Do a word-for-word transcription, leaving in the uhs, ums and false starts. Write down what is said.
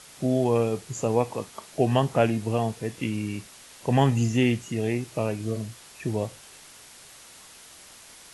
pour, euh, pour savoir quoi, comment calibrer en fait et comment viser et tirer par exemple, tu vois.